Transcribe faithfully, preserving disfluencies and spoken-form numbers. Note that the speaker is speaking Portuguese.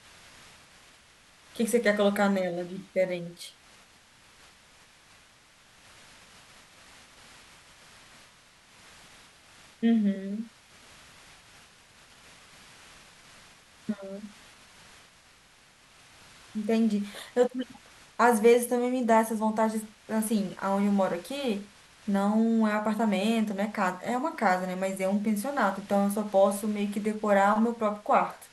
O que que você quer colocar nela de diferente? Uhum. Uhum. Entendi. Eu, também- às vezes também me dá essas vontades, assim, aonde eu moro aqui, não é apartamento, não é casa, é uma casa, né? Mas é um pensionato, então eu só posso meio que decorar o meu próprio quarto.